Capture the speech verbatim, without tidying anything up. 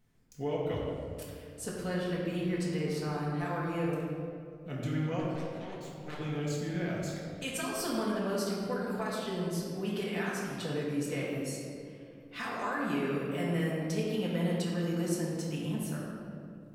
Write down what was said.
Welcome. It's a pleasure to be here today, Sean. How are you? I'm doing well. Really nice of you to ask. It's also one of the most important questions we can ask each other these days. How are you? And then taking a minute to really listen to the answer.